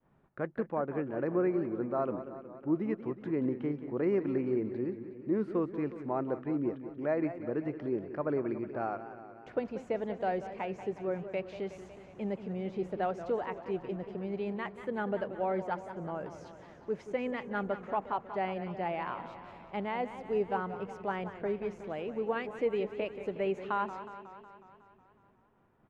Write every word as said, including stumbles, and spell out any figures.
கட்டுப்பாடுகள் நடைமுறையில் இருந்தாலும் புதிய தொற்று எண்ணிக்கை குறையவில்லையே என்று நியூ சவுத் வேல்ஸ் மாநில பிரீமியர் கிளாடிஸ் பெர்ஜிக்லியன் கவலை வெளியிட்டார். twenty-seven of those cases were infectious in the community, so they were still active in the community, and that's the number that worries us the most. We've seen that number crop up day in and day out, and as we've um, explained previously, we won't see the effects of these harsh